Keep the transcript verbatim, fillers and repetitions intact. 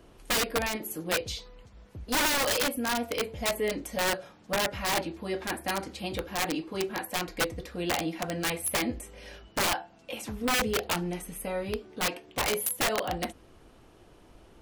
fragrance, which, you know, it is nice, it is pleasant to wear a pad. You pull your pants down to change your pad, or you pull your pants down to go to the toilet and you have a nice scent, but it's really unnecessary. Like, that is so unnecessary.